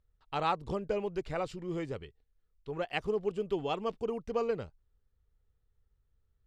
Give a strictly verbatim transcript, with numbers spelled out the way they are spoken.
আর আধ ঘন্টার মধ্যে খেলা শুরু হয়ে যাবে। তোমরা এখনও পর্যন্ত ওয়ার্ম আপ করে উঠতে পারলে না?